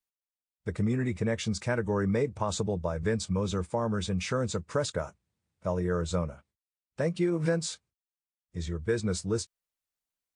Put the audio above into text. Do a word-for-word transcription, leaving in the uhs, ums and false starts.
The Community Connections category made possible by Vince Moser, Farmers Insurance of Prescott Valley, Arizona. Thank you, Vince. Is your business listed?